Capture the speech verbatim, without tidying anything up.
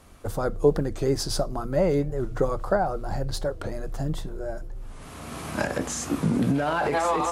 If I opened a case of something I made, it would draw a crowd, and I had to start paying attention to that. It's not... It's, it's